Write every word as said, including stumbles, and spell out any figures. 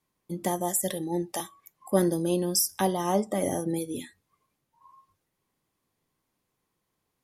La inventada se remonta, cuando menos, a la Alta Edad Media.